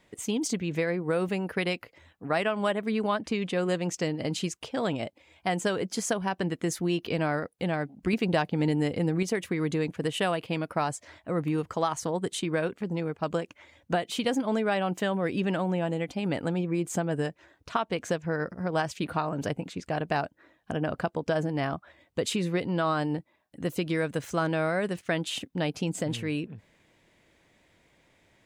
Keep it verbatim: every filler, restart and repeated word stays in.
It seems to be very roving critic, write on whatever you want to, Jo Livingston, and she's killing it. And so it just so happened that this week in our in our briefing document, in the in the research we were doing for the show, I came across a review of Colossal that she wrote for the New Republic. But she doesn't only write on film or even only on entertainment. Let me read some of the topics of her, her last few columns. I think she's got about, I don't know, a couple dozen now. But she's written on the figure of the flaneur, the French nineteenth century mm-hmm.